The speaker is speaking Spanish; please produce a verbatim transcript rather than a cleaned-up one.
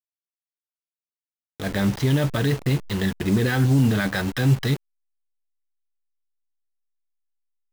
La canción aparece en el primer álbum de la cantante,